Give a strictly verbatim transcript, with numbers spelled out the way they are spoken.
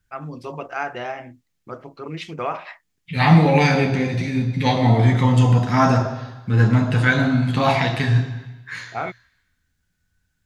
يا عم ونظبط قعدة يعني، ما تفكرنيش متوحد. يا عم والله يا ريت بجد تيجي نقعد مع بعضينا ونظبط قعدة، بدل ما انت فعلا متوحد كده. يا عم